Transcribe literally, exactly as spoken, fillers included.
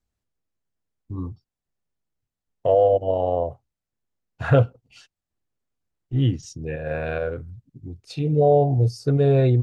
うん。ああ、いいですね。うちも娘、